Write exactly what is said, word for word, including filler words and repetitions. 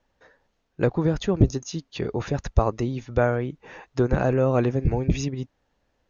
La couverture médiatique offerte par Dave Barry donna alors à l'événement une visibilité.